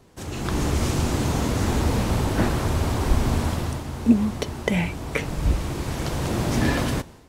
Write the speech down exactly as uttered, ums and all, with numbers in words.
Old deck.